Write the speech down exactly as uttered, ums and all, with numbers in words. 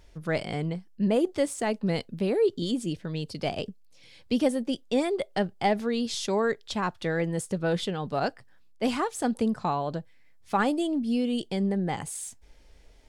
written made this segment very easy for me today, because at the end of every short chapter in this devotional book, they have something called Finding Beauty in the Mess.